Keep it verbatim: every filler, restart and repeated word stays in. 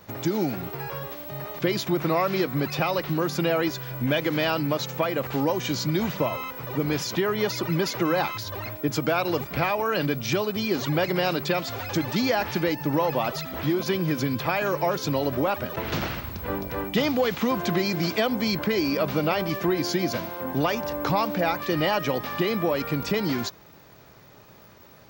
doom. Faced with an army of metallic mercenaries, Mega Man must fight a ferocious new foe, the mysterious Mister X. It's a battle of power and agility as Mega Man attempts to deactivate the robots using his entire arsenal of weapons. Game Boy proved to be the M V P of the ninety-three season. Light, compact, and agile, Game Boy continues